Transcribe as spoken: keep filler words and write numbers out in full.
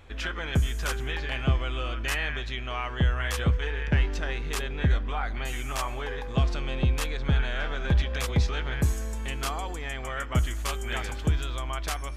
Trippin' if you touch midget. Ain't over little damn, bitch, you know I rearrange your fitted. Ain't tight, hit a nigga block, man, you know I'm with it. Lost so many niggas, man, to ever let you think we slippin'. And no, we ain't worried about you fuck niggas. Got some tweezers on my chopper.